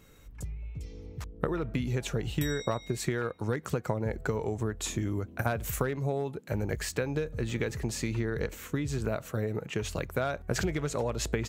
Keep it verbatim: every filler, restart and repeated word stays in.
Right where the beat hits right here, drop this here, right click on it, go over to add frame hold and then extend it. As you guys can see here, it freezes that frame just like that. That's going to give us a lot of space